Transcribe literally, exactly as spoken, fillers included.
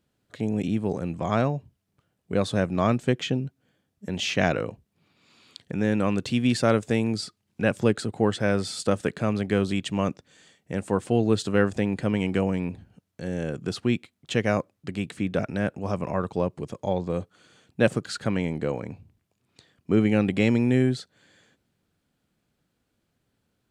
Shockingly Evil and Vile. We also have Nonfiction and Shadow. And then on the T V side of things, Netflix, of course, has stuff that comes and goes each month. And for a full list of everything coming and going uh, this week, check out the geek feed dot net. We'll have an article up with all the Netflix coming and going. Moving on to gaming news.